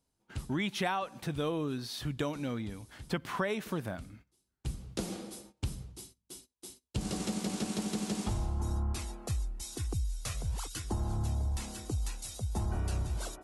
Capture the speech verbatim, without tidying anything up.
Reach out to those who don't know you, to pray for them.